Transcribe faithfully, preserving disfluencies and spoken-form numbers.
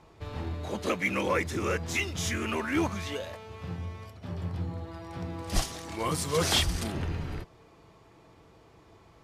こたびの相手は陣中の呂布じゃ。まずは吉報。